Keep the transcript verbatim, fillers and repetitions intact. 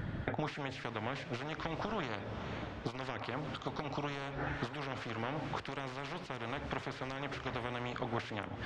Musi mieć świadomość, że nie konkuruje z Nowakiem, tylko konkuruje z dużą firmą, która zarzuca rynek profesjonalnie przygotowanymi ogłoszeniami.